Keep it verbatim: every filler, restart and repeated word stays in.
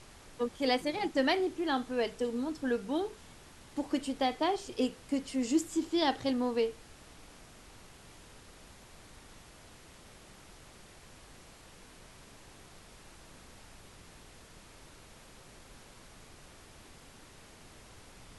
Donc la série, elle te manipule un peu, elle te montre le bon pour que tu t'attaches et que tu justifies après le mauvais.